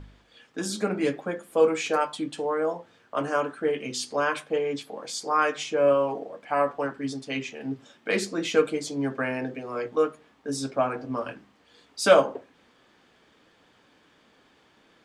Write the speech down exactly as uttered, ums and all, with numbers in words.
This is going to be a quick Photoshop tutorial on how to create a splash page for a slideshow or a PowerPoint presentation, basically showcasing your brand and being like, look, this is a product of mine. So,